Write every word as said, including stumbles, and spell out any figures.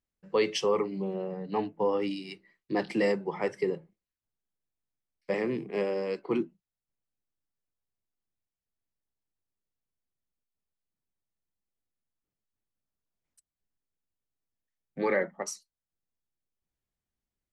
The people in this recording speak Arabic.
باي تشارم، نمباي، ماتلاب وحاجات كده. فاهم؟ آه كل مرعب حصل.